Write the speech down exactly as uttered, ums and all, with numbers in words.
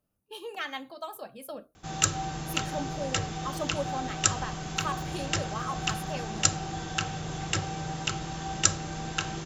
งานนั้นกูต้องสวยที่สุดสีชมพูเอาชมพูโทนไหนเอาแบบฮอตพิงค์หรือว่าเอาพาสเทล